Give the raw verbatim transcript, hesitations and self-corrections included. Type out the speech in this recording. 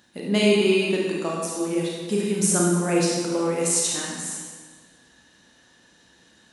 It may be that the gods will yet give him some great and glorious chance.